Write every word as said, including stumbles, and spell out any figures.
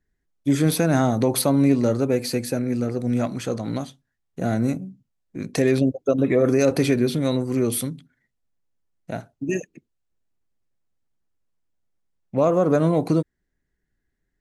Düşünsene ha, doksanlı yıllarda belki seksenli yıllarda bunu yapmış adamlar. Yani e, televizyon ekranındaki ördeği ateş ediyorsun ve onu vuruyorsun. Ya, bir de var var, ben onu okudum.